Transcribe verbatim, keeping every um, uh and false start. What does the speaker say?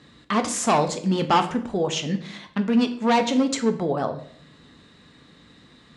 Add salt in the above proportion and bring it gradually to a boil.